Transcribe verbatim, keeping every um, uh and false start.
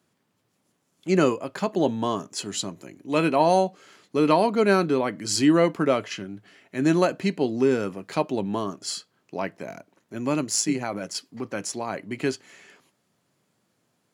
you know, a couple of months or something. Let it all, let it all go down to like zero production, and then let people live a couple of months like that, and let them see how that's, what that's like. Because